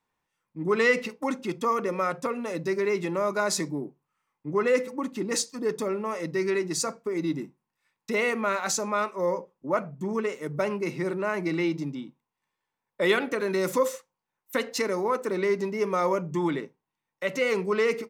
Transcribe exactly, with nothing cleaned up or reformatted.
nguleki ɓurki towde ma tolno e degereji nogase goo, nguleki ɓurki lesɗude tolno e degereji sappo e ɗiɗi. tema asaman o wat duule e bange hirnange leydi ndi. e yontere nde fof feccere wotere leydi ndi ma wat duule. ete nguleki